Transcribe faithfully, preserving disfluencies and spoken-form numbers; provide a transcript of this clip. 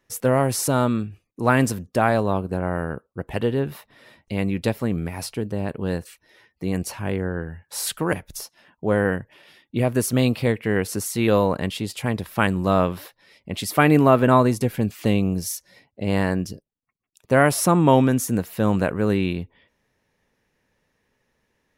There are some lines of dialogue that are repetitive, and you definitely mastered that with the entire script, where you have this main character, Cecile, and she's trying to find love, and she's finding love in all these different things. And there are some moments in the film that really